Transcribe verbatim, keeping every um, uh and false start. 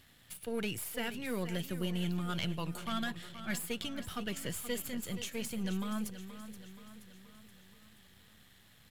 forty-seven-year-old Lithuanian man in Buncrana are seeking the public's assistance in tracing the man's